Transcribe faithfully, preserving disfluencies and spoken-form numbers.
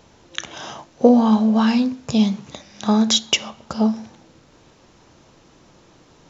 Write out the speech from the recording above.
Or why did not Job go?